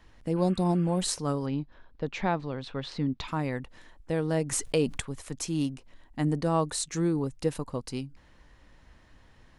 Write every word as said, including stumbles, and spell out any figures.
They went on more slowly. The travelers were soon tired. Their legs ached with fatigue, and the dogs drew with difficulty.